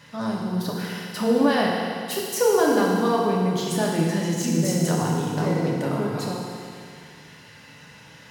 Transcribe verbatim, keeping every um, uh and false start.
아이고 그래서 정말 추측만 난무하고 있는 기사들이 사실 지금 네. 진짜 많이 나오고 네. 있더라고요. 그렇죠.